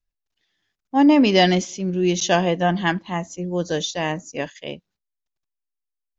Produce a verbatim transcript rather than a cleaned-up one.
ما نمیدانستیم روی شاهدان هم تاثیر گذاشته است یا خیر.